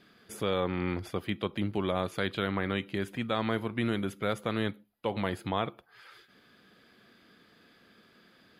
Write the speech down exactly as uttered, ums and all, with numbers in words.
să, să fii tot timpul la, să ai cele mai noi chestii, dar am mai vorbit noi despre asta, nu e tocmai smart.